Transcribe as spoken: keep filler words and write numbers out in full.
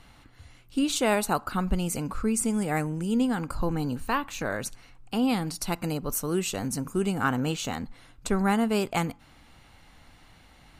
He shares how companies increasingly are leaning on co-manufacturers and tech-enabled solutions, including automation, to renovate and